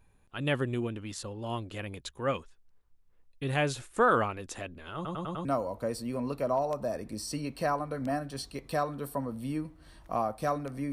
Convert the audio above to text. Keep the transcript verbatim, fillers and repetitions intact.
I never knew one to be so long getting its growth. It has fur on its head now. No, okay, so you're going to look at all of that. You can see your calendar, manage your calendar from a view, uh, calendar view.